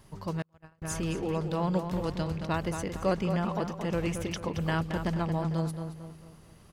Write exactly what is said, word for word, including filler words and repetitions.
u komemoraciji u Londonu povodom dvadeset godina od terorističkog napada na londonsku